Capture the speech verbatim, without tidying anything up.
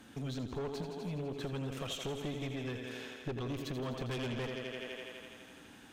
It was important, you know, to win the first trophy. It gave you the, the belief to go on to bigger and better.